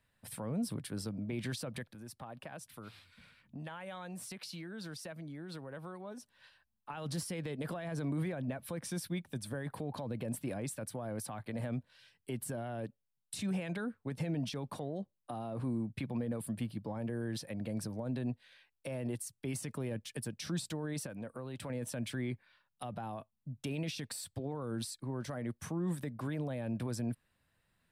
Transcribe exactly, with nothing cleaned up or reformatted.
Thrones, which was a major subject of this podcast for nigh on six years or seven years or whatever it was. I'll just say that Nikolai has a movie on Netflix this week that's very cool called Against the Ice. That's why I was talking to him. It's a two-hander with him and Joe Cole, uh, who people may know from Peaky Blinders and Gangs of London. And it's basically a, it's a true story set in the early twentieth century about Danish explorers who were trying to prove that Greenland was in